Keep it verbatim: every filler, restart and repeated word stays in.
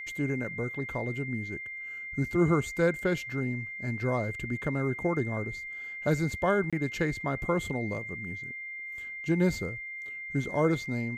student at Berklee College of Music, who through her steadfast dream and drive to become a recording artist has inspired me to chase my personal love of music. Janissa, whose artist name